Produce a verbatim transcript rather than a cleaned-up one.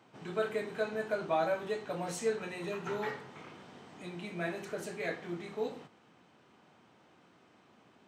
duper chemical में कल बारह बजे कमर्शियल मैनेजर जो इनकी मैनेज कर सके एक्टिविटी को